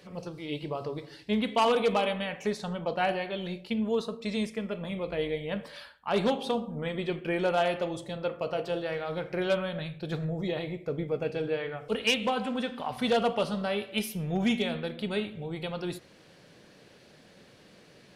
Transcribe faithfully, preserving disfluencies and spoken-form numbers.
मतलब कि एक ही बात होगी, इनकी पावर के बारे में एटलीस्ट हमें बताया जाएगा, लेकिन वो सब चीजें इसके अंदर नहीं बताई गई हैं। I hope so, may be जब ट्रेलर आए तब उसके अंदर पता चल जाएगा, अगर ट्रेलर में नहीं तो जब मूवी आएगी तभी पता चल जाएगा। और एक बात जो मुझे काफी ज्यादा पसंद आई इस मूवी के अंदर कि भाई मूवी के मतलब इस